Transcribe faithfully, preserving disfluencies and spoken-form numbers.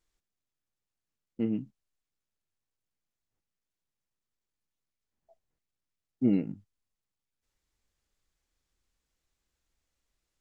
Hı hı. Hı.